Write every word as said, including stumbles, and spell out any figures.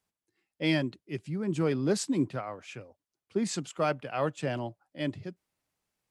And if you enjoy listening to our show, please subscribe to our channel and hit